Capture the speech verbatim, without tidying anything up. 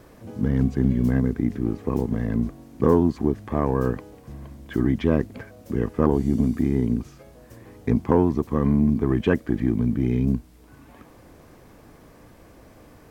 man's inhumanity to his fellow man. Those with power to reject their fellow human beings impose upon the rejected human being